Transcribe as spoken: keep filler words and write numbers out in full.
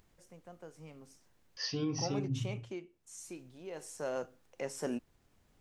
tem tantas rimas. Sim, Como ele sim. tinha que seguir essa, essa linha